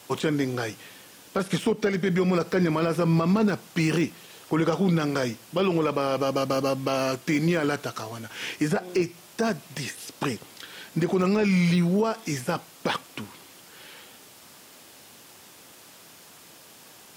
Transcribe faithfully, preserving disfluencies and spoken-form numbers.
otiande ngai parce que so tali pe biomona kanya malaza mama na péré koleka ku nangai balongola ba ba ba ba ba teni ala takawana eza état d'esprit ndeko nanga liwa eza partout